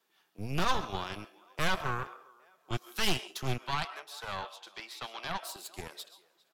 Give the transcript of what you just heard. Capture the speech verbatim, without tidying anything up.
No one ever would think to invite themselves to be someone else's guest.